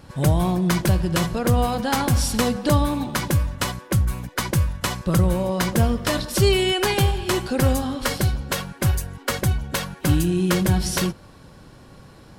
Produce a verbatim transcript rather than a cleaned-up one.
Он тогда продал свой дом, продал картины и кровь, и на все